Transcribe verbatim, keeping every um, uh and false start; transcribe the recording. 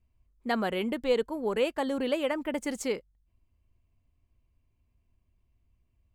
நம்ம ரெண்டு பேருக்கும் ஒரே கல்லூரில இடம் கிடைச்சிருச்சு.